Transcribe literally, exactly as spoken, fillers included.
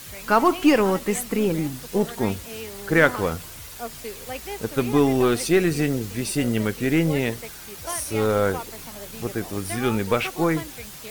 Кого первого ты стрельнул? Утку. Кряква. Это был селезень в весеннем оперении с вот этой вот зеленой башкой.